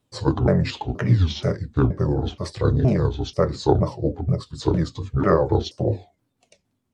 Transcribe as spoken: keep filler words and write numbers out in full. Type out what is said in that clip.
экономического кризиса и темпы его распространения заставят самых опытных специалистов мира врасплох.